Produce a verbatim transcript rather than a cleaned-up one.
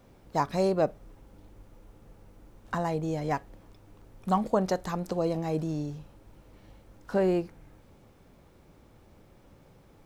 อยากให้แบบอะไรดีอะอยากน้องควรจะทำตัวยังไงดีเคย